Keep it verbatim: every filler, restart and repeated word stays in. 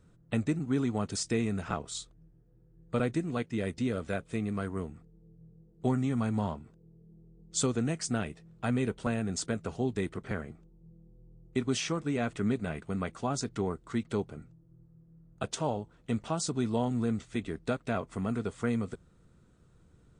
and didn't really want to stay in the house. But I didn't like the idea of that thing in my room. Or near my mom. So the next night, I made a plan and spent the whole day preparing. It was shortly after midnight when my closet door creaked open. A tall, impossibly long-limbed figure ducked out from under the frame of the